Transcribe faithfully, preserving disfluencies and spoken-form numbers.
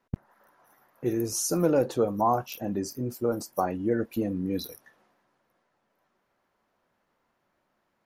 It is similar to a march and is influenced by European music.